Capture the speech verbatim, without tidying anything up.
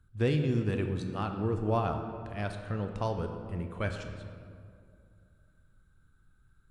They knew that it was not worthwhile to ask Colonel Talbot any questions.